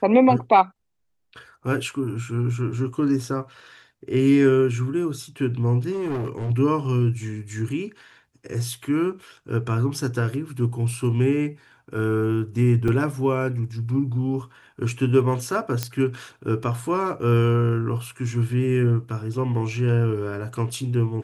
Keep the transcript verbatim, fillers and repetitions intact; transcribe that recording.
Ça ne me Ouais, manque pas. ouais, je, co- je, je, je connais ça. Et euh, je voulais aussi te demander, euh, en dehors euh, du, du riz, est-ce que, euh, par exemple, ça t'arrive de consommer euh, des, de l'avoine ou du boulgour? Euh, je te demande ça parce que euh, parfois, euh, lorsque je vais, euh, par exemple, manger euh, à la cantine de mon